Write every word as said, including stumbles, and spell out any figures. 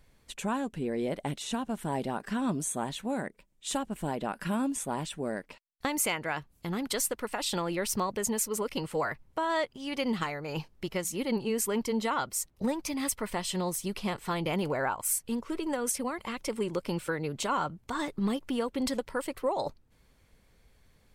Trial period at shopify.com slash work. Shopify.com slash work. I'm Sandra, and I'm just the professional your small business was looking for. But you didn't hire me because you didn't use LinkedIn Jobs. LinkedIn has professionals you can't find anywhere else, including those who aren't actively looking for a new job, but might be open to the perfect role.